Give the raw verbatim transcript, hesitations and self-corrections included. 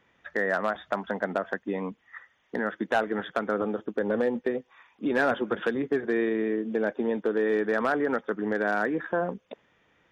que además estamos encantados aquí en, en el hospital, que nos están tratando estupendamente. Y nada, súper felices de, del nacimiento de, de Amalia, nuestra primera hija.